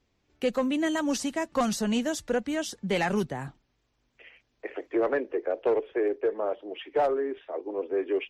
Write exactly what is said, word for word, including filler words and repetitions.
que combinan la música con sonidos propios de la ruta. Efectivamente, catorce temas musicales, algunos de ellos